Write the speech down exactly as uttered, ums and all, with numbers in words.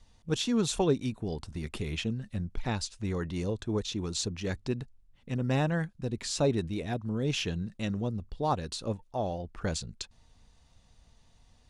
But she was fully equal to the occasion and passed the ordeal to which she was subjected in a manner that excited the admiration and won the plaudits of all present.